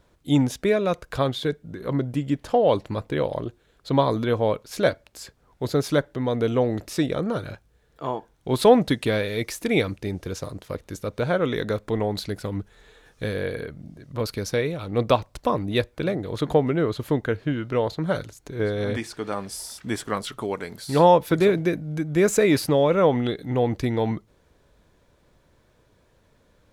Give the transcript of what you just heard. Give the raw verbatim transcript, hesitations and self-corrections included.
inspelat kanske ja, med digitalt material som aldrig har släppts. Och sen släpper man det långt senare. Ja. Och sånt tycker jag är extremt intressant faktiskt. Att det här har legat på någons liksom, eh, vad ska jag säga, någon dattband jättelänge. Och så kommer nu och så funkar det hur bra som helst. Eh, Discodance, discodance recordings. Ja, för det, det, det, det säger snarare om någonting om